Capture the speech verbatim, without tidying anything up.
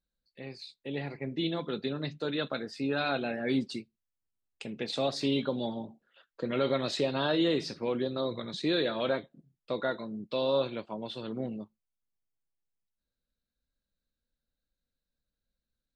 Es, él es argentino, pero tiene una historia parecida a la de Avicii, que empezó así como que no lo conocía nadie y se fue volviendo conocido y ahora toca con todos los famosos del mundo.